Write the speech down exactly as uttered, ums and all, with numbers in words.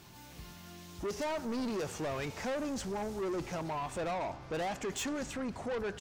Without media flowing, coatings won't really come off at all, but after two or three quarter